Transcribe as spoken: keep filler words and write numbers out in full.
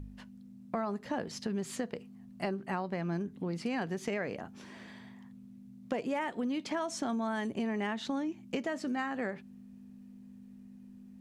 or on the coast of Mississippi and Alabama and Louisiana, this area. But yet, when you tell someone internationally, it doesn't matter